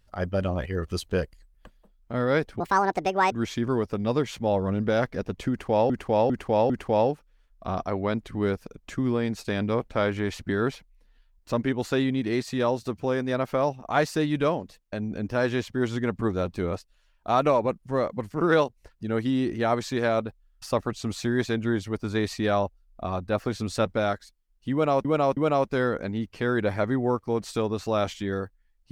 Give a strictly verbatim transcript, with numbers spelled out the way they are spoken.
I bet on it here with this pick. All right. We're following up the big wide receiver with another small running back at the two twelve, two twelve, two twelve, two twelve. Uh, I went with Tulane standout, Tyjae Spears. Some people say you need A C Ls to play in the N F L. I say you don't, and and Tyjae Spears is going to prove that to us. Uh, no, but for, but for real, you know, he, he obviously had suffered some serious injuries with his A C L, uh, definitely some setbacks. He went out, he went out, he went out there, and he carried a heavy workload still this last year.